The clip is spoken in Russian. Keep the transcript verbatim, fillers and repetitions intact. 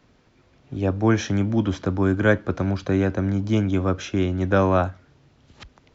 я больше не буду с тобой играть потому что я там не деньги вообще не дала